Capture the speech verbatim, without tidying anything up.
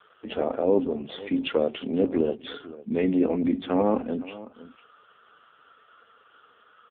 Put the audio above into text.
Guitar albums featured Niblett mainly on guitar and